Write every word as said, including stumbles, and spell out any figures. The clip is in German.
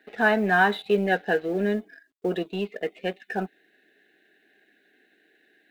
Urteilen nahestehender Personen wurde dies als Hetzkampf